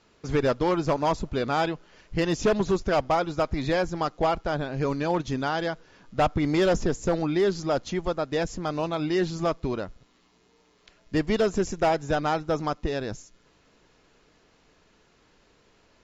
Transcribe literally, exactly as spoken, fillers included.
vereadores, ao nosso plenário. Reiniciamos os trabalhos da trigésima quarta reunião ordinária da primeira sessão legislativa da décima nona legislatura. Devido às necessidades e análise das matérias